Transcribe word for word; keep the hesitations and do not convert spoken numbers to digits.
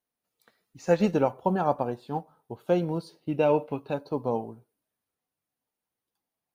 Il s'agit de leur première apparition au Famous Idaho Potato Bowl.